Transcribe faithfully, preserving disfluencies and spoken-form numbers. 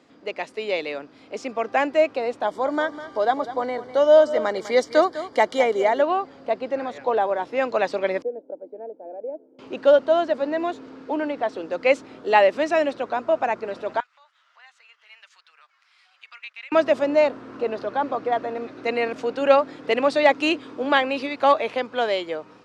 de Castilla y León. Es importante que de esta forma podamos poner todos de manifiesto que aquí hay diálogo, que aquí tenemos colaboración con las organizaciones profesionales agrarias y que todos defendemos un único asunto, que es la defensa de nuestro campo para que nuestro campo pueda seguir teniendo futuro. Y porque queremos defender que nuestro campo quiera tener futuro, tenemos hoy aquí un magnífico ejemplo de ello.